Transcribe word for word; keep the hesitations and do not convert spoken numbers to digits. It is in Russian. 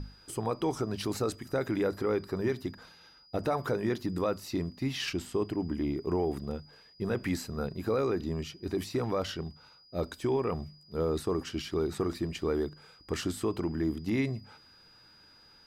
Суматоха, начался спектакль, я открываю конвертик, а там в конверте двадцать семь тысяч шестьсот рублей ровно. И написано: Николай Владимирович, это всем вашим актерам, сорок шесть человек, сорок семь человек, по шестьсот рублей в день.